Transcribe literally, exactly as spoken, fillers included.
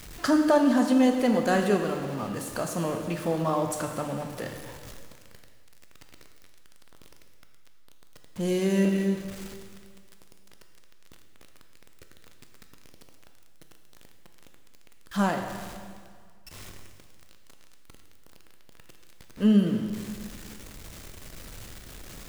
簡単に始めても大丈夫なものなんですか、そのリフォーマーを使ったものって。へえ。はい。うん。